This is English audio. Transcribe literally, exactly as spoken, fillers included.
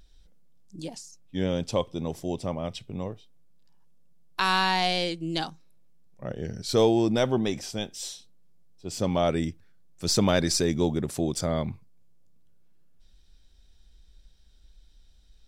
Yes. You know, and talk to no full-time entrepreneurs? I no. Right, yeah. So it will never make sense to somebody, for somebody to say, go get a full-time